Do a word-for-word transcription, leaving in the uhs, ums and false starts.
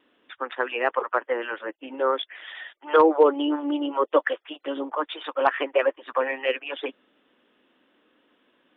responsabilidad por parte de los vecinos, no hubo ni un mínimo toquecito de un coche, eso que la gente a veces se pone nerviosa y